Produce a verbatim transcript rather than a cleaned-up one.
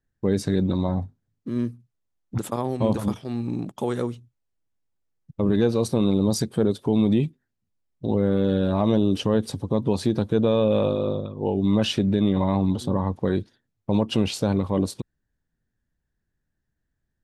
كويسة جدا معاهم. امم دفاعهم اه طب. دفاعهم قوي قوي. فابريجاز أصلا اللي ماسك فرقة كومو دي، وعامل شوية صفقات بسيطة كده، وممشي الدنيا معاهم بصراحة كويس. فماتش مش سهل خالص.